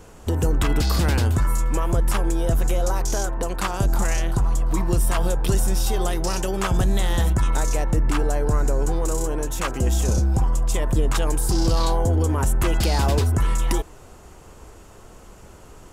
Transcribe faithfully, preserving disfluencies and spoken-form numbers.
Don't do the crime. Mama told me if I get locked up, don't call her crying. We was out here blitzing shit like Rondo number nine. I got the deal like Rondo, who wanna win a championship? Champion jumpsuit on with my stick out.